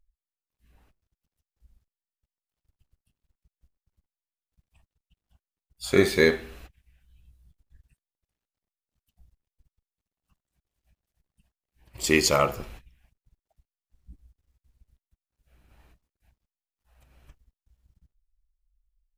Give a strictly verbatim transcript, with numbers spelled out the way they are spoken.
Sì, sì. Sì, certo.